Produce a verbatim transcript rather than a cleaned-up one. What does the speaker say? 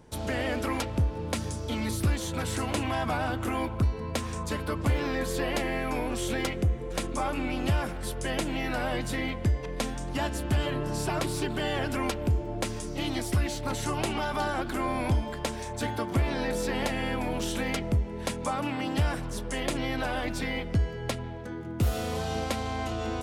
Друг, и не слышно шума вокруг. Те, кто были, все ушли. Вам меня теперь не найти. Я теперь сам себе друг, и не слышно шума вокруг. Те, кто были, все ушли. Вам меня теперь не найти.